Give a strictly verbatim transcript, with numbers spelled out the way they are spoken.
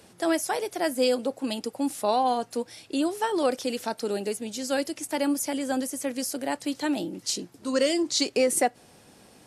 Então, é só ele trazer um documento com foto e o valor que ele faturou em dois mil e dezoito que estaremos realizando esse serviço gratuitamente. Durante esse